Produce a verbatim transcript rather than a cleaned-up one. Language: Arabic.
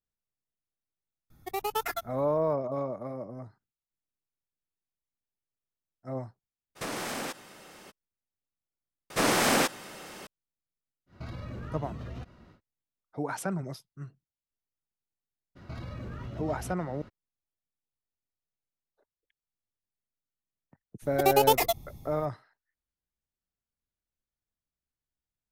اه اه اه اه اه. طبعا. هو احسنهم اصلا. مم. هو احسنهم عموما. ف اه